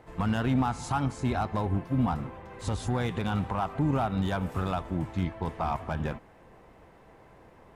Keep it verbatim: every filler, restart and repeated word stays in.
menerima sanksi atau hukuman sesuai dengan peraturan yang berlaku di Kota Banjar.